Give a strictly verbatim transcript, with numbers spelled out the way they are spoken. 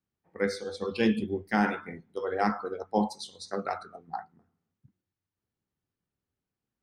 presso le sorgenti vulcaniche dove le acque della pozza sono scaldate dal magma.